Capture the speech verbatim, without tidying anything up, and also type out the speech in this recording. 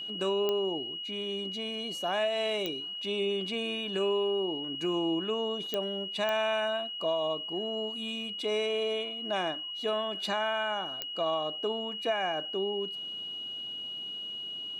đồ chi chi sai chi chi lu ru lu xiong cha có cú y chế nè xiong cha có tu cha tu